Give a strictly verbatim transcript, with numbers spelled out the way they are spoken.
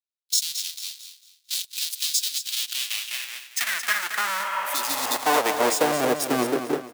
Faisiez des dépôts avec vos scènes,